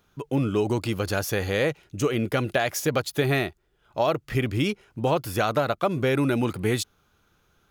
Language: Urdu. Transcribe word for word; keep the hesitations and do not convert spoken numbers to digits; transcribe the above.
ان لوگوں کی وجہ سے ہے جو انکم ٹیکس سے بچتے ہیں اور پھر بھی بہت زیادہ رقم بیرون ملک بھیج